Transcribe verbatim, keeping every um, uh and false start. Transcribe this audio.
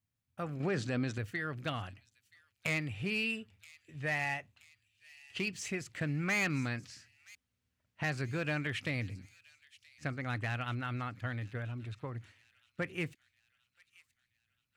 of wisdom is the fear of God. And he that keeps his commandments has a good understanding. Something like that. I'm, I'm not turning to it. I'm just quoting. But if